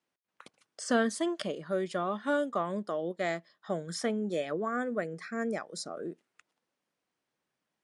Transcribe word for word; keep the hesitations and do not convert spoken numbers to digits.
上星期去咗香港島嘅洪聖爺灣泳灘游水